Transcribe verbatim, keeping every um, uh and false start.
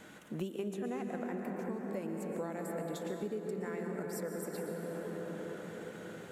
The Internet of Uncontrolled Things brought us a distributed denial of service attack.